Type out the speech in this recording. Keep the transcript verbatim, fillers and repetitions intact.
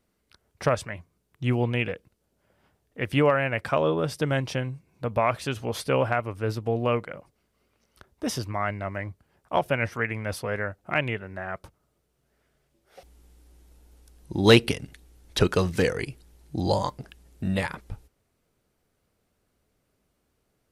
Trust me, you will need it. If you are in a colorless dimension, the boxes will still have a visible logo. This is mind-numbing. I'll finish reading this later. I need a nap. Lakin took a very long nap.